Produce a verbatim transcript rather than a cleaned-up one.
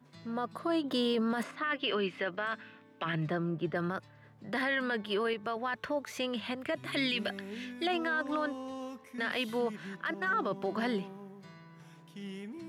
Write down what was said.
ꯃꯈꯣꯏꯒꯤ ꯃꯁꯥꯒꯤ ꯑꯣꯏꯖꯕ ꯄꯥꯟꯗꯝꯒꯤꯗꯃꯛ ꯙꯔꯃꯒꯤ ꯑꯣꯏꯕ ꯋꯥꯊꯣꯛꯁꯤꯡ ꯍꯦꯟꯒꯠꯍꯜꯂꯤꯕ ꯂꯩꯉꯥꯛꯂꯣꯟꯅ ꯑꯩꯕꯨ ꯑꯅꯥꯕ ꯄꯣꯛꯍꯜꯂꯤ꯫